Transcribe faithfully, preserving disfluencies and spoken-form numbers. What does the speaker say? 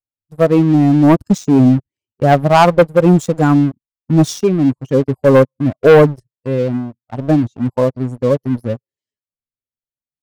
דברים מאוד קשים, היא עברה הרבה דברים שגם נשים, אני חושבת, יכולות מאוד, הרבה נשים יכולות להזדהות עם זה.